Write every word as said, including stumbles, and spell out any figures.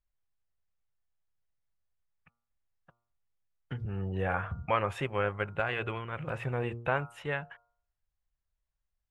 Mm, ya, bueno, sí, pues es verdad, yo tuve una relación a distancia